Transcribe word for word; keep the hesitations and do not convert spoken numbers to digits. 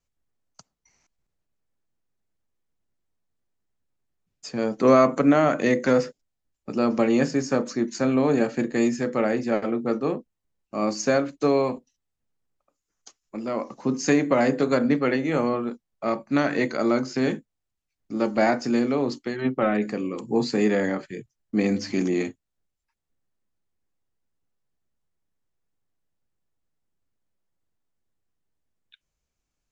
अच्छा, तो आप ना एक मतलब बढ़िया सी सब्सक्रिप्शन लो या फिर कहीं से पढ़ाई चालू कर दो। और सेल्फ तो मतलब खुद से ही पढ़ाई तो करनी पड़ेगी, और अपना एक अलग से मतलब बैच ले लो, उस पे भी पढ़ाई कर लो, वो सही रहेगा फिर मेंस के लिए।